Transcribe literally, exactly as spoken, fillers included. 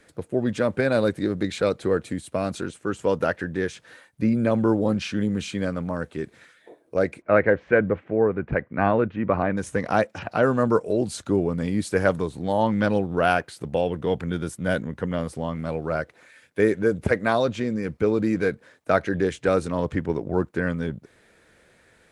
Before we jump in, I'd like to give a big shout out to our two sponsors. First of all, Doctor Dish, the number one shooting machine on the market. Like like I've said before, the technology behind this thing, I, I remember old school when they used to have those long metal racks. The ball would go up into this net and would come down this long metal rack. They, the technology and the ability that Doctor Dish does and all the people that work there and the